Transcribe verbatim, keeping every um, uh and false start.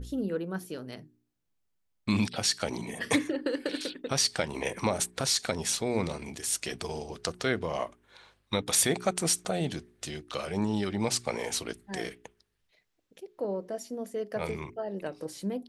日によりますよね。うん、確かにね。確かにね。まあ、確かにそうなんですけど、例えば、まあやっぱ生活スタイルっていうか、あれによりますかね、それっはい。て。結構私の生活スあの、タイルだと締め